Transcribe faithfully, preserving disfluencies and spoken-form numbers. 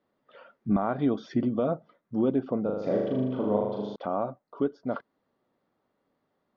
Mario Silva wurde von der Zeitung Toronto Star kurz nach